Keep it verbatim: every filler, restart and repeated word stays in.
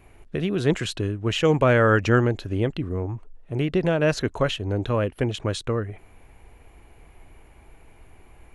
That he was interested was shown by our adjournment to the empty room, and he did not ask a question until I had finished my story.